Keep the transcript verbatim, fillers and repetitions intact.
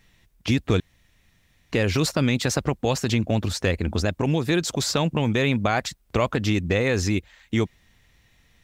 dito ali, que é justamente essa proposta de encontros técnicos, né? Promover a discussão, promover o embate, troca de ideias e, e